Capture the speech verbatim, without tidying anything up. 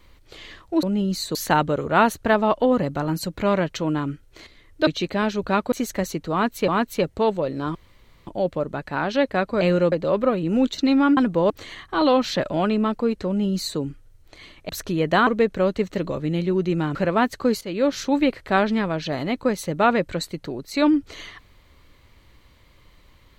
U nisu Saboru rasprava o rebalansu proračuna. Doći kažu kako je financijska situacija povoljna. Oporba kaže kako je euro dobro imućnima, a loše onima koji to nisu. Europski je dan borbe protiv trgovine ljudima. U Hrvatskoj se još uvijek kažnjava žene koje se bave prostitucijom,